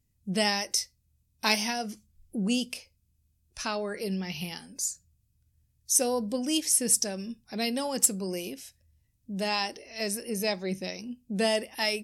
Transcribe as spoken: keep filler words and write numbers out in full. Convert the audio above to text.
that I have weak power in my hands. So a belief system, and I know it's a belief, that is, is everything, that I